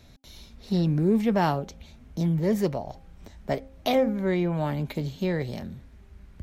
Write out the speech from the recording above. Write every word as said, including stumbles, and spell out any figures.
He moved about, invisible, but everyone could hear him.